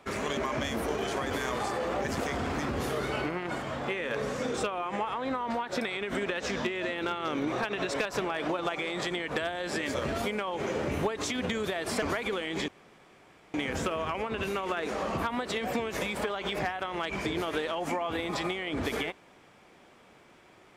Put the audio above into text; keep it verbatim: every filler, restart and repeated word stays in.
It's really my main focus right now is educating the people. Mm-hmm. Yeah. So I'm, you know, I'm watching the interview that you did, and um, you kind of discussing like what like an engineer does, and you know what you do that's a regular engineer. So I wanted to know, like, how much influence do you feel like you've had on like the, you know, the overall the engineering, the game?